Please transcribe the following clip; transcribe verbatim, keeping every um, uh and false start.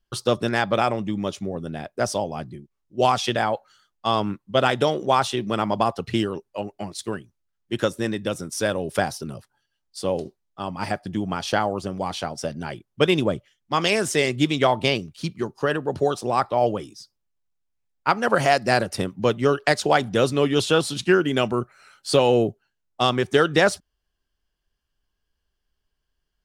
stuff than that, but I don't do much more than that. That's all I do. Wash it out. Um, but I don't wash it when I'm about to peer on, on screen because then it doesn't settle fast enough. So um, I have to do my showers and wash outs at night. But anyway, my man saying, giving y'all game, keep your credit reports locked always. I've never had that attempt, but your ex-wife does know your social security number. So um, if they're desperate,